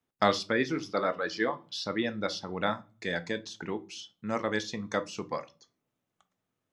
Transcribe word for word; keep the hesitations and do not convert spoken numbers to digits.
Els països de la regió s'havien d'assegurar que aquests grups no rebessin cap suport.